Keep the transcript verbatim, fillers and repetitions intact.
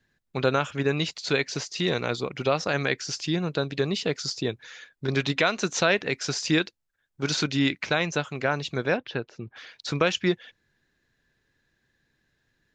und danach wieder nicht zu existieren. Also du darfst einmal existieren und dann wieder nicht existieren. Wenn du die ganze Zeit existiert, würdest du die kleinen Sachen gar nicht mehr wertschätzen. Zum Beispiel,